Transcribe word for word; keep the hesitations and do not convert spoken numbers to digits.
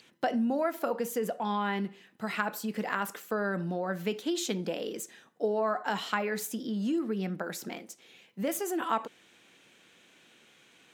But more focuses on perhaps you could ask for more vacation days or a higher C E U reimbursement. This is an opportunity